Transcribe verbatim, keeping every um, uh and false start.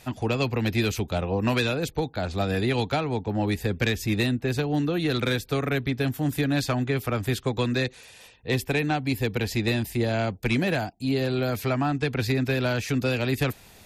han jurado prometido su cargo. Novedades pocas, la de Diego Calvo como vicepresidente segundo y el resto repiten funciones, aunque Francisco Conde estrena vicepresidencia primera y el flamante presidente de la Xunta de Galicia,